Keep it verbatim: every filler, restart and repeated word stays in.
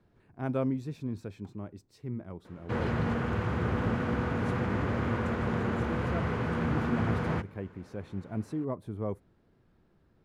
And our musician in session tonight is Tim Elson. The K P sessions, and see what we're up to as well.